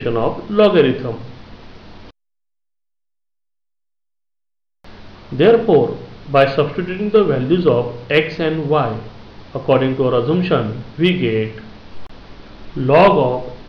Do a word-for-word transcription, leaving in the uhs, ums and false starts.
of logarithm. Therefore, by substituting the values of x and y according to our assumption, we get log of